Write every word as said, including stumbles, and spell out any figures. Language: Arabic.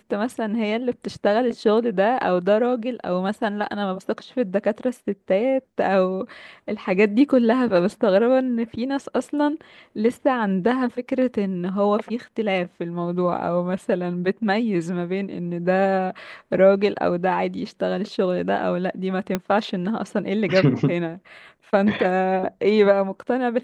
مثلا هي اللي بتشتغل الشغل ده او ده راجل، او مثلا لا انا ما بثقش في الدكاترة الستات او الحاجات دي كلها. فبستغربة ان في ناس اصلا لسه عندها فكرة ان هو في اختلاف في الموضوع، او مثلا بتميز ما بين ان ده راجل او ده عادي يشتغل الشغل ده، او لا دي ما تنفعش انها اصلا ايه اللي جابها هنا. فانت ايه بقى، مقتنع